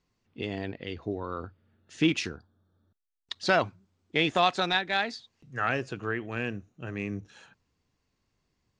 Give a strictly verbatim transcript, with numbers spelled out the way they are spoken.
in a horror feature. So, any thoughts on that, guys? No, it's a great win. I mean,